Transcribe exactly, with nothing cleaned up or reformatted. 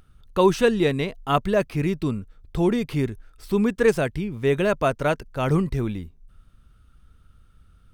कौशल्येने आपल्या खिरीतून थोडी खीर सुमित्रेसाठी वेगळ्या पात्रात काढून ठेवली.